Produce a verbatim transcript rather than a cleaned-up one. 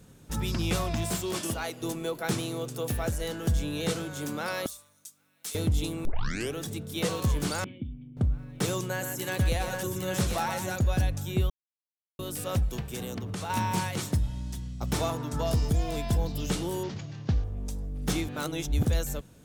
Opinião de surdo, sai do meu caminho, eu tô fazendo dinheiro demais. Eu dinheiro te quero demais. Eu nasci na guerra dos meus pais, agora que eu só tô querendo paz. Acordo, bolo um e conto os lucros. Tive mas não estivesse